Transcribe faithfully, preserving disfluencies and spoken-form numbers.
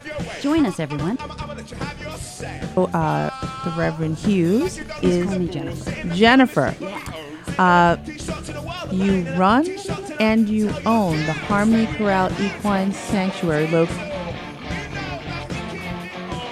Join us, everyone. Oh, uh, the Reverend Hughes is call me Jennifer. Jennifer. Yeah. Uh, you run and you own the Harmony Corral Equine Sanctuary located.